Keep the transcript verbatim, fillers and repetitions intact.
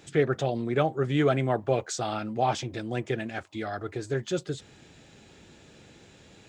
newspaper told them, we don't review any more books on Washington, Lincoln, and F D R because they're just as